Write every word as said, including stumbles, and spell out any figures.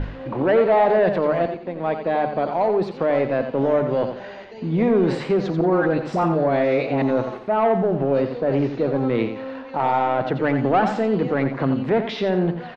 great at it or anything like that, but always pray that the Lord will use His Word in some way and the fallible voice that He's given me uh, to bring blessing, to bring conviction,